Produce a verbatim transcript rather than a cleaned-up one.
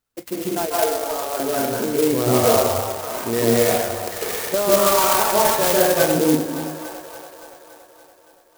Yeah. So,